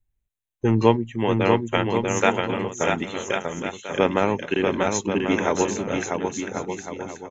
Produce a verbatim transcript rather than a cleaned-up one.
هنگامی که مادرم فهمید سخت ناپسندی کردم و مرا غیرمسئول و بی‌حواس و بی‌حواس